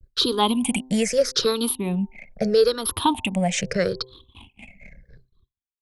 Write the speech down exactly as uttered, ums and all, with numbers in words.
She led him to the easiest chair in his room and made him as comfortable as she could.